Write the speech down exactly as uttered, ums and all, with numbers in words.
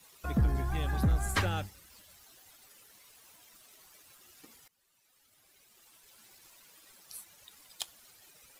których nie można zostawić.